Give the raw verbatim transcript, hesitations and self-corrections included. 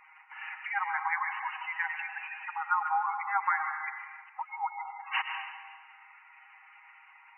Первые боевые пушки активной системы залпового огня боевых.